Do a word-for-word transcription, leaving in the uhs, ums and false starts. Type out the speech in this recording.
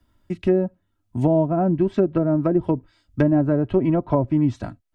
که واقعا دوست دارن ولی خب به نظر تو اینا کافی نیستن.